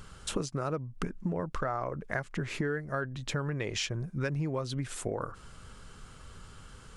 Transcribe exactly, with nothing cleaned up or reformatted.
was not a bit more proud after hearing our determination than he was before.